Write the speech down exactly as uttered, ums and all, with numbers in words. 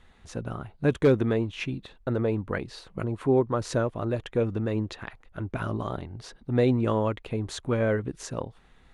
said I. Let go the main sheet and the main brace. Running forward myself, I let go the main tack and bow lines. The main yard came square of itself.